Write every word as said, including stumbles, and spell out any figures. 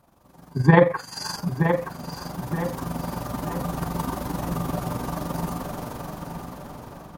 sechs, sechs, sechs.